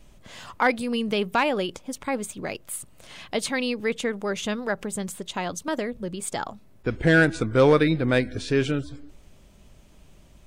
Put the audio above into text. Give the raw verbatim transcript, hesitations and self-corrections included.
arguing they violate his privacy rights. Attorney Richard Worsham represents the child's mother, Libby Stell. The parent's ability to make decisions